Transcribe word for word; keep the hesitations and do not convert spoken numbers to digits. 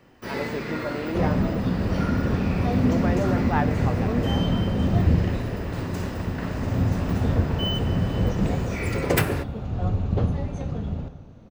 รู้สึกขึ้นวันนี้หรือยังรู้ไหมว่ามันกลายเป็นเขาจัดแล้ว